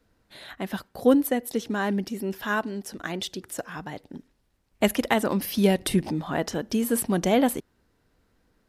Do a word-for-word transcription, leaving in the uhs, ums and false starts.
einfach grundsätzlich mal mit diesen Farben zum Einstieg zu arbeiten. Es geht also um vier Typen heute. Dieses Modell, das ich